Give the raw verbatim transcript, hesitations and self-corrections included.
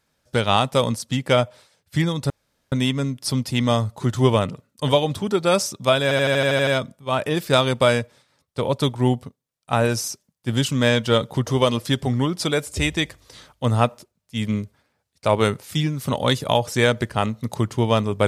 Berater und Speaker vielen Unternehmen zum Thema Kulturwandel. Und warum tut er das? Weil er, er war elf Jahre bei der Otto Group als Division Manager Kulturwandel vier Punkt null zuletzt tätig und hat den, ich glaube, vielen von euch auch sehr bekannten Kulturwandel bei